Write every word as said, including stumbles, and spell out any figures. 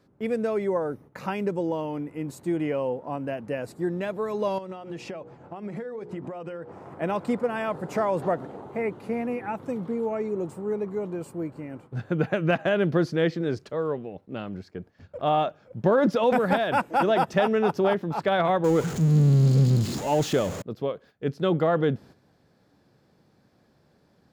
Even though you are kind of alone in studio on that desk, you're never alone on the show. I'm here with you, brother, and I'll keep an eye out for Charles Barkley. Hey, Kenny, I think B Y U looks really good this weekend. that, that impersonation is terrible. No, I'm just kidding. Uh, birds overhead. You're like ten minutes away from Sky Harbor with all show. That's what. It's no garbage.